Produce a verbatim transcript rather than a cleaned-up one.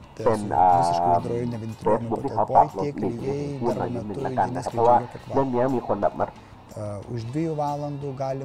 เป็นเฟซบุ๊กที่เขาปรับลดลิงก์พูดหน่อยนิดนึงละกันนะครับเพราะว่าเรื่องนี้มีคนแบบมา